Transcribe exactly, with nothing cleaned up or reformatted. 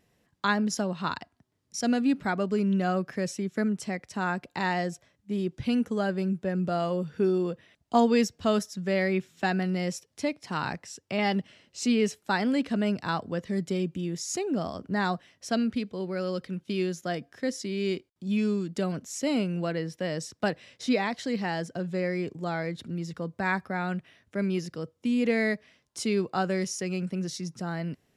I'm so hot. Some of you probably know Chrissy from TikTok as the pink-loving bimbo who always posts very feminist TikToks, and she is finally coming out with her debut single. Now, some people were a little confused, like, Chrissy, you don't sing, what is this? But she actually has a very large musical background, from musical theater to other singing things that she's done.